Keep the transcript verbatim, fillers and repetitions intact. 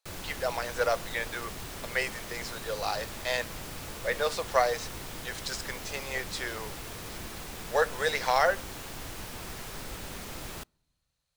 keep that mindset up, you're gonna do amazing things with your life. And by no surprise, you've just continued to work really hard